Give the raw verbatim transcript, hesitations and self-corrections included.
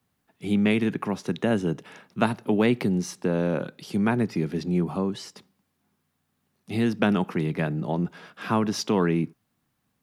He made it across the desert. That awakens the humanity of his new host. Here's Ben Okri again on how the story